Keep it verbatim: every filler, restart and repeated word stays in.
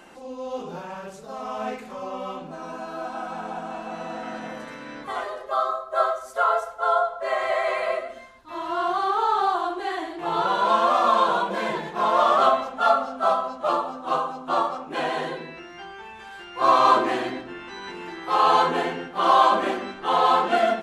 Full as thy command, and both the stars obey. Amen. Amen. Amen. Amen. Amen. Amen.